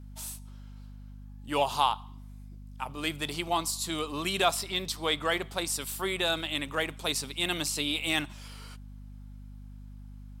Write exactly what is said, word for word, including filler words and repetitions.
your heart. I believe that he wants to lead us into a greater place of freedom and a greater place of intimacy. And